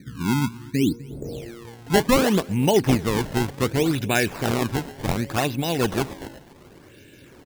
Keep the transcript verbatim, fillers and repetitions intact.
The term multiverse is proposed by scientists and cosmologists